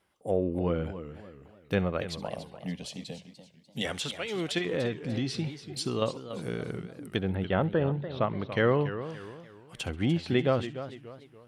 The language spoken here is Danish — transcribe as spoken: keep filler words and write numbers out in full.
Og øh, den er der ikke så meget nyt at sige til. Jamen, så springer vi jo til, at Lizzie sidder øh, ved den her jernbane sammen med Carol. Og Tyrese ligger